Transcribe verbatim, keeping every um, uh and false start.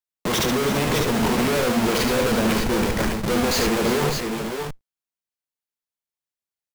Posteriormente concurrió a la Universidad de la República, donde se graduó